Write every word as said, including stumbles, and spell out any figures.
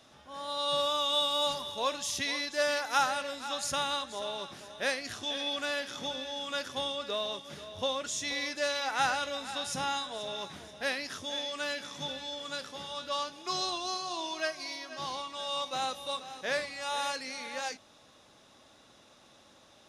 خورشید ارض و سما ای خون خون خدا، خورشید ارض و سما ای خون خون خدا، نور ایمان و وفا ای علی